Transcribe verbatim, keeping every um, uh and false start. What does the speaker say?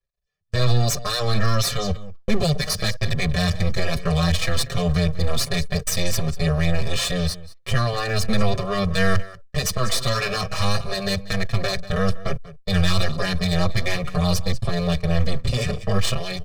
Devils, Islanders, who we both expected to be back and good after last year's COVID, you know, snake bit season with the arena issues. Carolina's middle of the road there. Pittsburgh started out hot, and then they've kind of come back to earth, but, you know, now they're ramping it up again. Crosby playing like an M V P, unfortunately.